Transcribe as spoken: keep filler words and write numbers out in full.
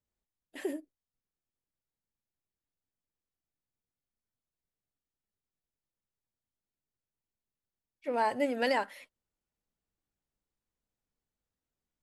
是吧？那你们俩